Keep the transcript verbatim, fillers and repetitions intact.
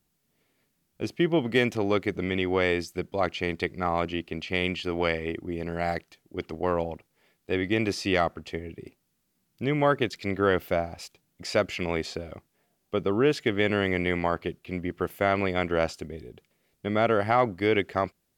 As people begin to look at the many ways that blockchain technology can change the way we interact with the world, they begin to see opportunity. New markets can grow fast, exceptionally so, but the risk of entering a new market can be profoundly underestimated. No matter how good a company